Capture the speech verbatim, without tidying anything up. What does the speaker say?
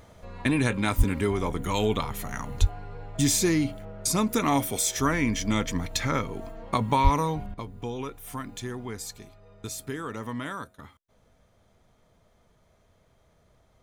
And it had nothing to do with all the gold I found. You see, something awful strange nudged my toe. A bottle of Bulleit Frontier whiskey, the spirit of America.